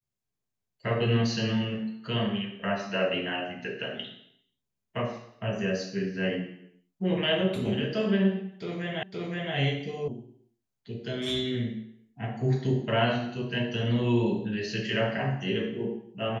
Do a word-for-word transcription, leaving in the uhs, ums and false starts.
Acaba não sendo um caminho para se dar bem na vida também. Pra fazer as coisas aí. Pô, mas é loucura. Eu tô vendo, tô vendo, tô vendo aí, tô, tô também a curto prazo, tô tentando ver se eu tiro a carteira, pô.